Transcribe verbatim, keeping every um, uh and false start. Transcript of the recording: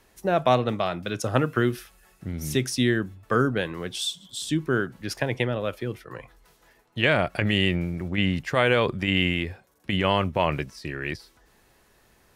It's not bottled in bond, but it's one hundred proof, mm. six year bourbon, which super just kind of came out of left field for me. Yeah, I mean, we tried out the Beyond Bonded series,